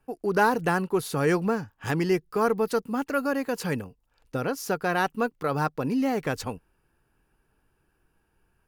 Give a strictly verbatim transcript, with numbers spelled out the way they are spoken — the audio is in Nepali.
उदार दानको सहयोगमा हामीले कर बचत मात्र गरेका छैनौँ तर सकारात्मक प्रभाव पनि ल्याएका छौँ!